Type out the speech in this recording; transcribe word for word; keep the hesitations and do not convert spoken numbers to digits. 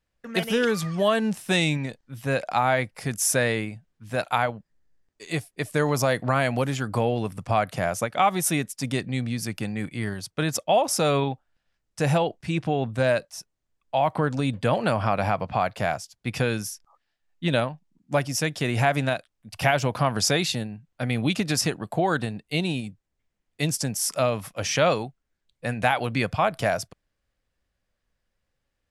If there is one thing that I could say that I, if if there was like, Ryan, what is your goal of the podcast? Like, obviously it's to get new music in new ears, but it's also to help people that awkwardly don't know how to have a podcast because, you know, like you said, Kitty, having that casual conversation. I mean, we could just hit record in any instance of a show and that would be a podcast.